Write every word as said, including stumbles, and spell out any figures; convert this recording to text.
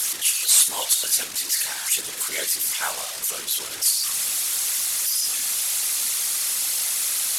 It's not attempting to capture the creative power of those words.